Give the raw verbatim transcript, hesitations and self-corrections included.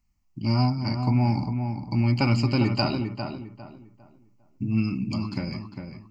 Ah, como, como, como internet satelital. Mm, ok.